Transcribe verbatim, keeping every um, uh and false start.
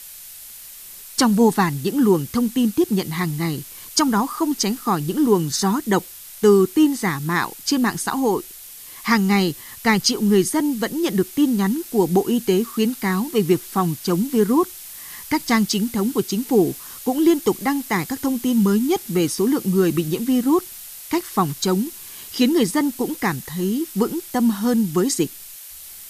Trong vô vàn những luồng thông tin tiếp nhận hàng ngày, trong đó không tránh khỏi những luồng gió độc từ tin giả mạo trên mạng xã hội. Hàng ngày, cả triệu người dân vẫn nhận được tin nhắn của Bộ Y tế khuyến cáo về việc phòng chống virus. Các trang chính thống của chính phủ cũng liên tục đăng tải các thông tin mới nhất về số lượng người bị nhiễm virus, cách phòng chống, khiến người dân cũng cảm thấy vững tâm hơn với dịch.